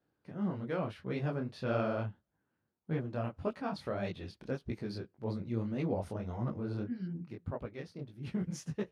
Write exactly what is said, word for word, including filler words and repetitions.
Oh my gosh, we haven't uh, we haven't done a podcast for ages, but that's because it wasn't you and me waffling on. It was a mm. get proper guest interview instead.